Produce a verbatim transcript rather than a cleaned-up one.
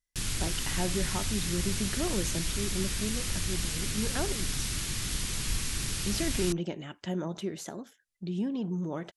Like, have your hobbies ready to go, essentially independent of your day and your outings. Is your dream to get nap time all to yourself? Do you need more